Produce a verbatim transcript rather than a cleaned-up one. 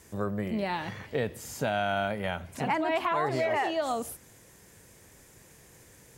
for me. Yeah. It's, uh, yeah. That's and the cow wears heels.